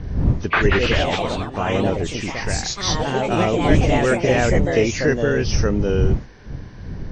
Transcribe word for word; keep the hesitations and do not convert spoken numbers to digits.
the British album by another two tracks. Uh, we can work out Day Trippers from the